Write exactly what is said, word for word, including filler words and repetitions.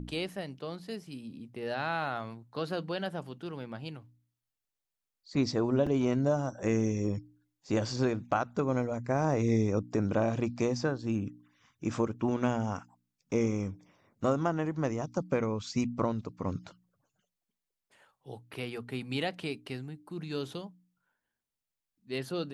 que esa entonces y, y te da cosas buenas a futuro, me imagino. Sí, según la leyenda, eh, si haces el pacto con el Bacá, eh, obtendrás riquezas y, y fortuna, eh, no de manera inmediata, pero sí pronto, pronto. Ok, ok, mira que, que es muy curioso de eso.